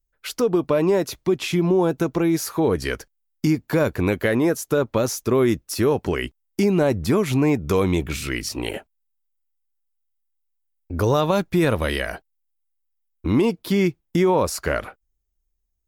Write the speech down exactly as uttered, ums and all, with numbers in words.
чтобы понять, почему это происходит, и как, наконец-то, построить теплый и надежный домик жизни. Глава первая. Микки и Оскар.